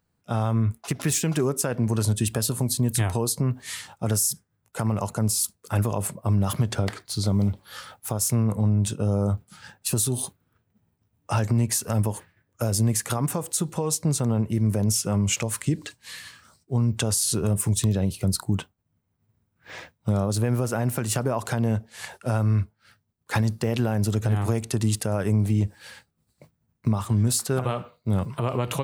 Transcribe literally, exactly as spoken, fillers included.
Ähm, gibt bestimmte Uhrzeiten, wo das natürlich besser funktioniert zu ja. posten, aber das kann man auch ganz einfach auf, am Nachmittag zusammenfassen und äh, ich versuche halt nichts einfach, also nichts krampfhaft zu posten, sondern eben, wenn es ähm, Stoff gibt und das äh, funktioniert eigentlich ganz gut. Ja, also wenn mir was einfällt, ich habe ja auch keine ähm, keine Deadlines oder keine ja. Projekte, die ich da irgendwie machen müsste. Aber, ja. aber, aber